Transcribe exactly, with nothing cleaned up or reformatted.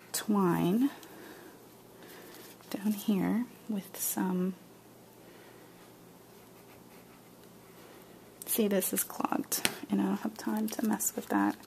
twine down here with some, see, this is clogged and I don't have time to mess with that.